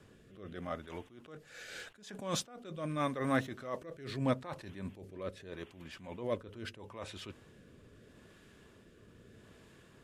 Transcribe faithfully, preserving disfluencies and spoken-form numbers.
de mare de locuitori, că se constată, doamna Andronache, că aproape jumătate din populația Republicii Moldova alcătuiește o clasă socială